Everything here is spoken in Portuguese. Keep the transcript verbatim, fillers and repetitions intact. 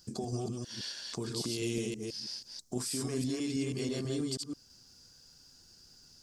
comum, porque o filme ele, ele, ele é meio